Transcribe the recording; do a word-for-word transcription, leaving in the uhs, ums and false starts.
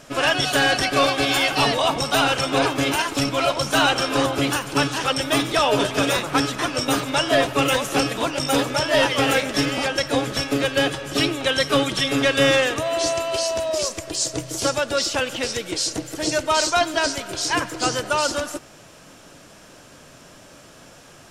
فراني شادي كوني الله دار مومي كل غزار مومي أشغل مياو حج كل مخملة فرنسا كل مخملة فرنسا جنجل كو جنجل جنجل كو جنجل سبادو شالكه بگی سنگ باربندر بگی تازه دادو